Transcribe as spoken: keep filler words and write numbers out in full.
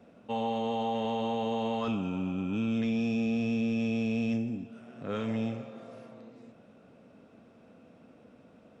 آمين.